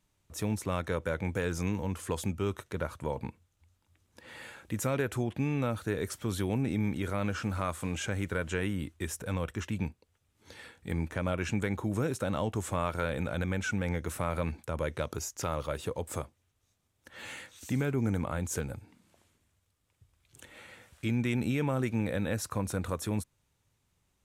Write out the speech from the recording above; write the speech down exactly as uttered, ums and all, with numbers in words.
Konzentrationslager Bergen-Belsen und Flossenbürg gedacht worden. Die Zahl der Toten nach der Explosion im iranischen Hafen Shahid Raja'i ist erneut gestiegen. Im kanadischen Vancouver ist ein Autofahrer in eine Menschenmenge gefahren. Dabei gab es zahlreiche Opfer. Die Meldungen im Einzelnen. In den ehemaligen N S-Konzentrations